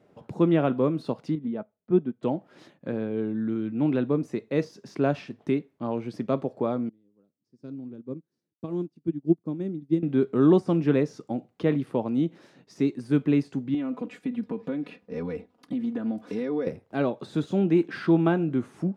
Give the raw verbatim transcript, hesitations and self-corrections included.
leur premier album sorti il y a peu de temps. Euh, le nom de l'album c'est S slash T. Alors je sais pas pourquoi, mais voilà, c'est ça le nom de l'album. Parlons un petit peu du groupe quand même. Ils viennent de Los Angeles en Californie. C'est the place to be hein, quand tu fais du pop-punk. Eh ouais. Évidemment. Eh ouais. Alors, ce sont des showman de fou.